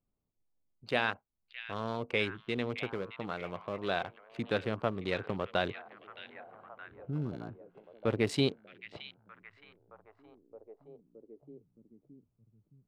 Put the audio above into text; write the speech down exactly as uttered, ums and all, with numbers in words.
Ya. Oh, okey, tiene mucho que ver como a lo mejor la situación familiar como tal. Mm, porque sí